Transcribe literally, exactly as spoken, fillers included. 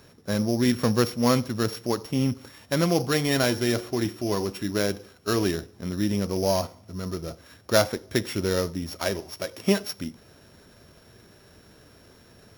And we'll read from verse one to verse fourteen, and then we'll bring in Isaiah forty-four, which we read earlier in the reading of the law. Remember the graphic picture there of these idols that can't speak.